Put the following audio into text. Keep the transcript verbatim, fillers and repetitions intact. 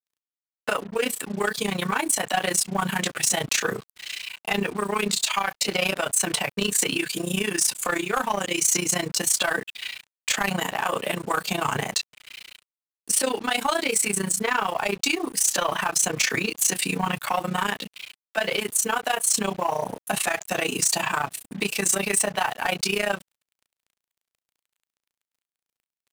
But with working on your mindset, that is one hundred percent true. And we're going to talk today about some techniques that you can use for your holiday season to start trying that out and working on it. So my holiday seasons now, I do still have some treats, if you want to call them that, but it's not that snowball effect that I used to have. Because like I said, that idea of